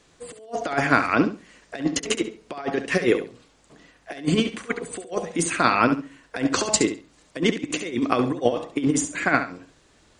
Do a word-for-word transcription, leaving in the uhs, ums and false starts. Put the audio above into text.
forth thy hand, and take it by the tail. And he put forth his hand, and caught it, and it became a rod in his hand.